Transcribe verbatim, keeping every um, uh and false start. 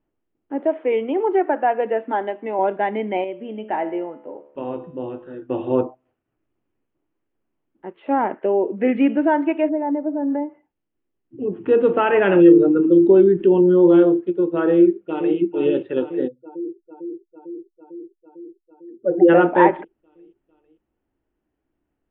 अच्छा, फिर नहीं मुझे पता अगर जस मानक ने और गाने नए भी निकाले हो तो। बहुत बहुत है, बहुत। अच्छा, तो दिलजीत दोसांझ के कैसे गाने पसंद है? उसके तो सारे गाने मुझे पसंद है, मतलब कोई भी टोन में होगा उसके तो सारे गाने ही मुझे अच्छे लगते हैं। पटियाला पैच।